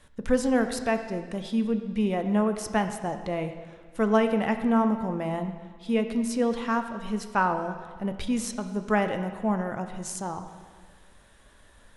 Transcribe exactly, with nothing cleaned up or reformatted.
The prisoner expected that he would be at no expense that day, for like an economical man, he had concealed half of his fowl and a piece of the bread in the corner of his cell.